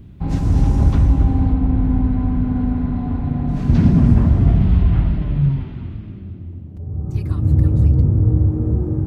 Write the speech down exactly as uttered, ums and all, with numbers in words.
Takeoff complete.